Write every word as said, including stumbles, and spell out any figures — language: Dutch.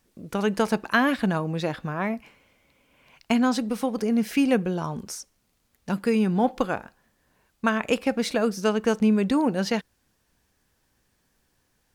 dat ik dat heb aangenomen, zeg maar. En als ik bijvoorbeeld in een file beland, dan kun je mopperen. Maar ik heb besloten dat ik dat niet meer doe. Dan zeg